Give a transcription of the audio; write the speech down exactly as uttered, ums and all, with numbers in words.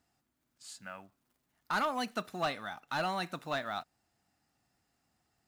Snow. I don't like the polite route. I don't like the polite route.